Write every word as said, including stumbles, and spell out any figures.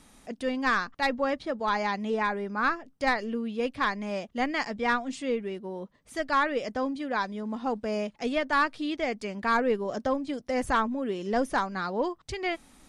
အတွင်းကတိုက်ပွဲဖြစ်ပွားရာနေရာတွေမှာတပ်လူရိတ်ခါနဲ့လက်နက်အပြောင်းအရွှေ့တွေကိုစစ်ကားတွေအသုံးပြုတာမျိုးမဟုတ်ဘဲအရက်သားခီးတဲ့တင်ကားတွေကိုအသုံးပြုတည်ဆောင်မှုတွေလှုပ်ဆောင်တာကိုထင်ထင်